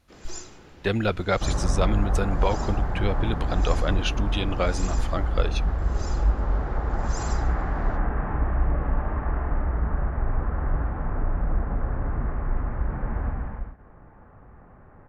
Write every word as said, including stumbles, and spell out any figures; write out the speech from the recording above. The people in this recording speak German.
Demmler begab sich zusammen mit seinem Baukondukteur Willebrand auf eine Studienreise nach Frankreich.